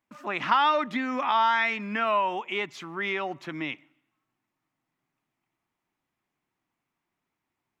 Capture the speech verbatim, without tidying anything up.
How do I know it's real to me?